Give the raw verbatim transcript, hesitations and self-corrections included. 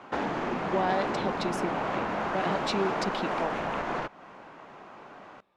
What helped you see the light? What helped you to keep going?